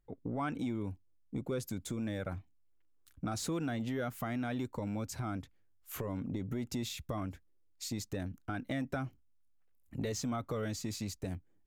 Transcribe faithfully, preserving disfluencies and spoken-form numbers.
one euro equals to two naira. Na so Nigeria finally comot hand from the British pound system and enter decimal currency system